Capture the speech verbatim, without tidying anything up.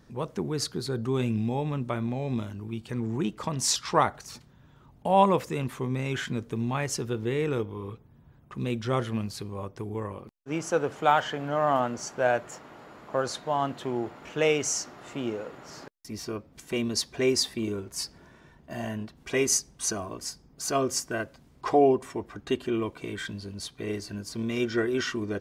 What the whiskers are doing moment by moment, we can reconstruct all of the information that the mice have available to make judgments about the world. These are the flashing neurons that correspond to place fields. These are famous place fields and place cells, cells that code for particular locations in space, and it's a major issue that